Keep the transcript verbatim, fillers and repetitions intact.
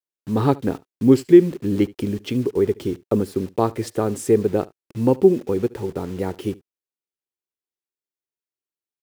ꯃꯍꯥꯛꯅ ꯃꯨꯁꯂꯤꯝ ꯂꯤꯒꯀꯤ ꯂꯨꯆꯤꯡꯕ ꯑꯣꯏꯔꯛꯈꯤ ꯑꯃꯁꯨꯡ ꯄꯥꯀꯤꯁꯇꯥꯟ ꯁꯦꯝꯕꯗ ꯃꯄꯨꯡ ꯑꯣꯏꯕ ꯊꯧꯗꯥꯡ ꯌꯥꯈꯤ꯫